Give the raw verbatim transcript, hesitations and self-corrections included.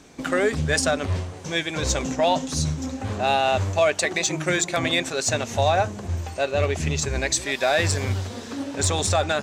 Crew, they're starting to move in with some props. Uh, pyrotechnician crew's coming in for the centre fire. That, that'll be finished in the next few days, and it's all starting to